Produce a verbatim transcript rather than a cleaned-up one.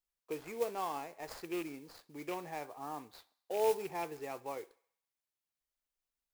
Because you and I, as civilians, we don't have arms. All we have is our vote.